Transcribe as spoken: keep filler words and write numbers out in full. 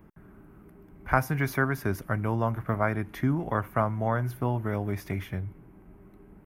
Passenger services are no longer provided to or from Morrinsville railway station.